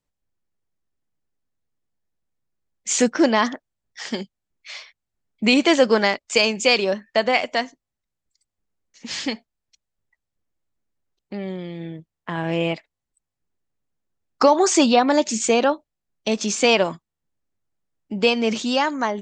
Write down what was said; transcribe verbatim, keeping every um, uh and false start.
Sukuna. Dijiste Sukuna. Sí, en serio. ¿Estás, estás... Mm, a ver. ¿Cómo se llama el hechicero? Hechicero de energía